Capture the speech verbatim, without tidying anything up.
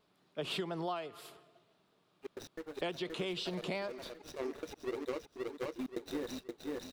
a human life. Education can't